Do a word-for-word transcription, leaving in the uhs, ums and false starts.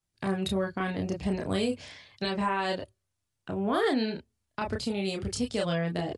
um, to work on independently. And I've had one opportunity in particular that